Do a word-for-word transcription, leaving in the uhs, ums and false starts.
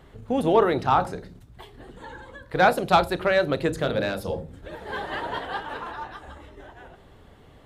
Who's ordering toxic? Could I have some toxic crayons? My kid's kind of an asshole.